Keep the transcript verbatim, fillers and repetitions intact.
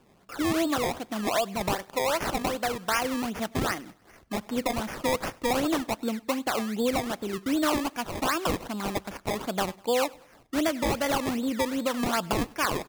Pumalakot ng loob na barko sa may baybayin ng Japan. Nakita ng search plane ng tatlumpung taong gulang na Pilipino na kasama sa mga nakaskol sa barko na nagdadala ng libo-libong mga bangkay